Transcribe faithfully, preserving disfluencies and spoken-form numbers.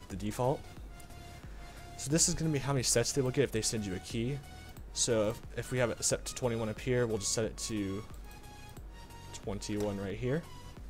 the default. So this is going to be how many sets they will get if they send you a key. So if, if we have it set to twenty-one up here, we'll just set it to twenty-one right here.